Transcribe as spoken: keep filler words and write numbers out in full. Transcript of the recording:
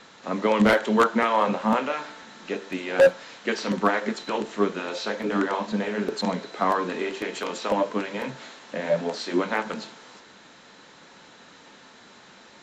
I'm going back to work now on the Honda, get the uh, get some brackets built for the secondary alternator that's going to power the H H O cell I'm putting in, and we'll see what happens.